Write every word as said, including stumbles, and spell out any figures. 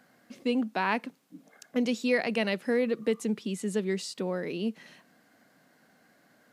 think back and to hear, again, I've heard bits and pieces of your story.